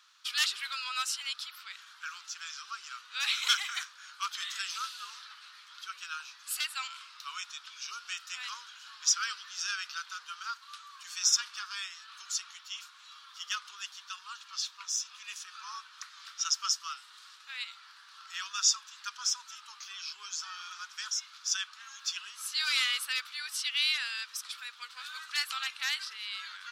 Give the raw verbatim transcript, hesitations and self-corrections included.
Là, je joue contre mon ancienne équipe, ouais. Elles vont te tirer les oreilles, là. Ouais. Oh, tu es très jeune, non? Tu as quel âge? seize ans. Ah oui, tu es toute jeune, mais tu es ouais. grande. Et c'est vrai, on disait avec la table de marque, tu fais cinq arrêts consécutifs qui gardent ton équipe dans le match, parce que je pense que si tu les fais pas, ça se passe mal. Oui. Et on a senti, t'as pas senti toi que les joueuses adverses ne savaient plus où tirer? Si, oui, elles ne savaient plus où tirer, euh, parce que je prenais pour le planche beaucoup de place dans la cage. Et...